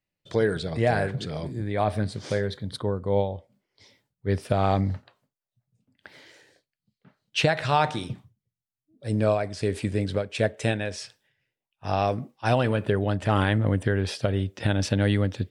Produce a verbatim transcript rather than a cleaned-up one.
players out yeah, there. So the offensive players can score a goal. With um, Czech hockey, I know I can say a few things about Czech tennis. Um, I only went there one time. I went there to study tennis. I know you went to